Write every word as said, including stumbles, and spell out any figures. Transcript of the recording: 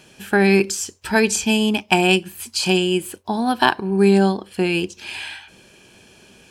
fruit, protein, eggs, cheese, all of that real food.